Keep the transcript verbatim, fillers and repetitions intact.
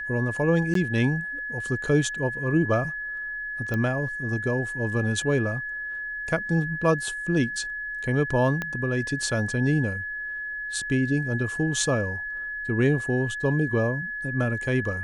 For on the following evening, off the coast of Aruba, at the mouth of the Gulf of Venezuela, Captain Blood's fleet came upon the belated Santo Nino, speeding under full sail to reinforce Don Miguel at Maracaibo.